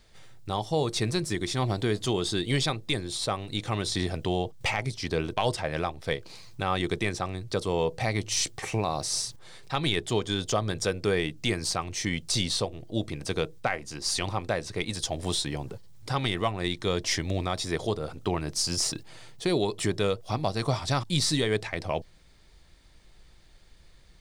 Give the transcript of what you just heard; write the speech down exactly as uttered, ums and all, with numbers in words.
然后前阵子有个新创团队做的是，因为像电商 e-commerce 其实很多 package 的包材的浪费，那有个电商叫做 Package Plus， 他们也做就是专门针对电商去寄送物品的这个袋子，使用他们袋子是可以一直重复使用的。他们也让了一个曲目，那其实也获得很多人的支持，所以我觉得环保这一块好像意识越来越抬头。